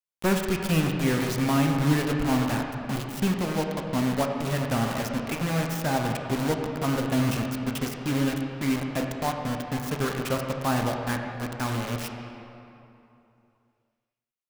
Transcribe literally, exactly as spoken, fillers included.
First we came here, his mind rooted upon that, and he seemed to look upon what he had done as an ignorant savage would look upon the vengeance which his heathen creed had taught him to consider a justifiable act of retaliation.